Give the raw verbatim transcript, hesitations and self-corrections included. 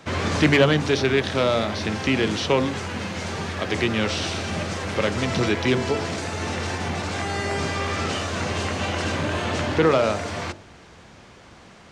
Tímidamente se deja sentir el sol a pequeños fragmentos de tiempo, pero la